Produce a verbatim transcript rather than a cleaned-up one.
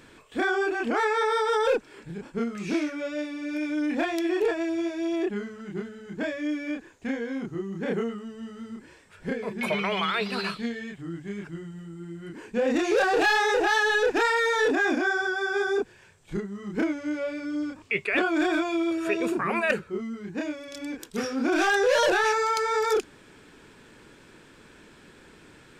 この前だな。いけ、フィンファンネル。